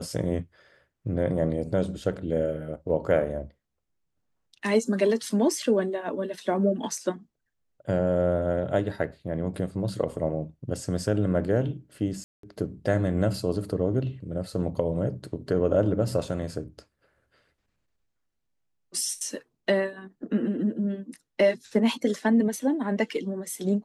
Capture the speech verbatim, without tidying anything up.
بس ايه، ن- يعني نتناقش بشكل آه، واقعي يعني. عايز مجلات في مصر ولا ولا في العموم اصلا؟ آه، أي حاجة يعني، ممكن في مصر أو في العموم، بس مثال لمجال فيه ست بتعمل نفس وظيفة الراجل بنفس المقومات وبتقبض أقل بس عشان هي ست. بص، آه م- م- م- آه، في ناحية الفن مثلا عندك الممثلين